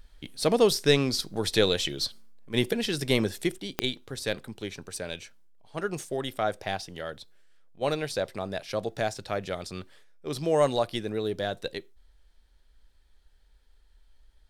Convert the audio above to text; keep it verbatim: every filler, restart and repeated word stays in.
Some of those things were still issues. I mean, he finishes the game with fifty-eight percent completion percentage, one hundred forty-five passing yards, one interception on that shovel pass to Ty Johnson. It was more unlucky than really bad. Th- it,